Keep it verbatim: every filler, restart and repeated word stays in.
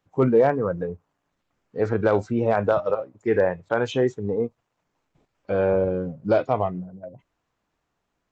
كله يعني ولا ايه؟ افرض لو فيها عندها اراء كده يعني، فانا شايف ان ايه، آه لا طبعا.